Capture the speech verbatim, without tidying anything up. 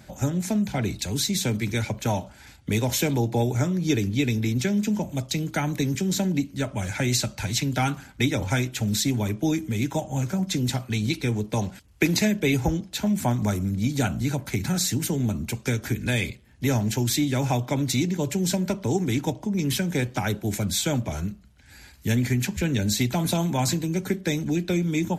向芬太尼走私上邊嘅合作。美國商務部響二零二零年將中國物證鑑定中心列入為係實體清單，理由係從事違背美國外交政策利益嘅活動，並且被控侵犯維吾爾人以及其他少數民族嘅權利。呢項措施有效禁止呢個中心得到美國供應商嘅大部分商品。人權促進人士擔心華盛頓嘅決定會對美國